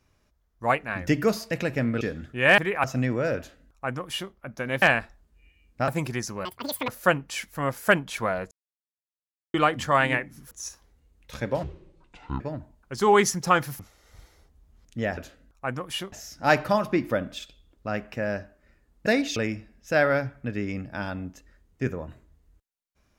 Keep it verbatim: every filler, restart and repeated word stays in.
right now. Degustic emulsion. Yeah, that's a new word. I'm not sure. I don't know. If, yeah, I think it is a word. I think it's from a French from a French word. You like trying out. Très bon. Très bon. There's always some time for. Yeah, I'm not sure. I can't speak French. Like uh, they, Sarah, Nadine, and the other one.